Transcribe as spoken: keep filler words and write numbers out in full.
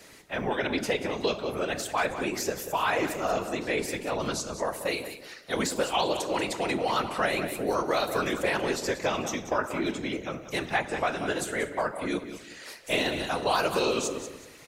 And we're going to be taking a look over the next five weeks at five of the basic elements of our faith. And we spent all of twenty twenty-one praying for uh, for new families to come to Parkview, to be um, impacted by the ministry of Parkview. And a lot of those